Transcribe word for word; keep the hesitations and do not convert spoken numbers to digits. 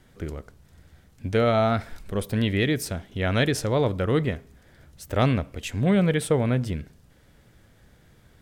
Затылок. Да, просто не верится. И она рисовала в дороге? Странно, почему я нарисован один?